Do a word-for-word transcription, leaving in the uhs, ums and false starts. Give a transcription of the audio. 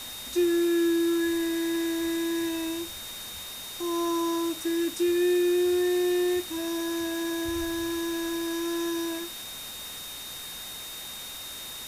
do it, all to do it there.